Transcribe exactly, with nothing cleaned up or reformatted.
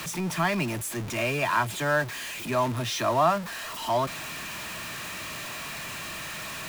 Interesting timing. It's the day after Yom HaShoah, Holocaust.